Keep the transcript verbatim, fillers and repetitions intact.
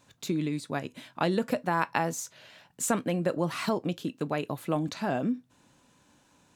to lose weight. I look at that as something that will help me keep the weight off long term.